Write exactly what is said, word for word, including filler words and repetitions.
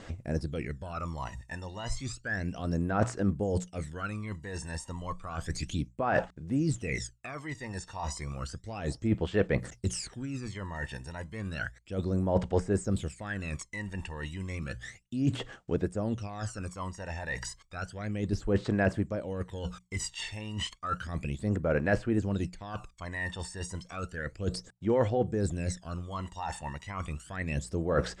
and it's about your bottom line. And the less you spend on the nuts and bolts of running your business, the more profits you keep. But these days, everything is costing more. Supplies, people, shipping. It squeezes your margins, and I've been there, juggling multiple systems for finance, inventory, you name it, each with its own costs and its own set of headaches. That's why I made the switch to NetSuite by Oracle. It's changed our company. Think about it. NetSuite is one of the top financial systems out there. It puts your whole business on one platform, accounting, finance, the works.